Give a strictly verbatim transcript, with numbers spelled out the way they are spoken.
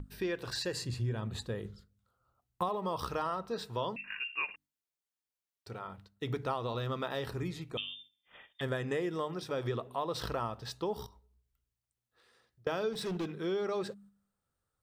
veertig sessies hieraan besteed. Allemaal gratis, want... Uiteraard, ik betaalde alleen maar mijn eigen risico. En wij Nederlanders, wij willen alles gratis, toch? Duizenden euro's